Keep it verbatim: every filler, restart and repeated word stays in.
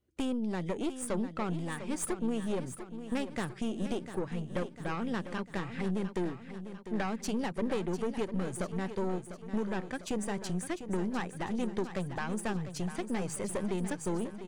Tin là lợi ích sống còn là hết sức nguy hiểm, ngay cả khi ý định của hành động đó là cao cả hay nhân từ. Đó chính là vấn đề đối với việc mở rộng NATO. Một loạt các chuyên gia chính sách đối ngoại đã liên tục cảnh báo rằng chính sách này sẽ dẫn đến rắc rối.